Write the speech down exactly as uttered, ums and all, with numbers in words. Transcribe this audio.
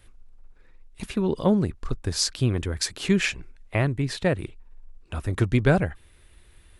If you will only put this scheme into execution and be steady, nothing could be better.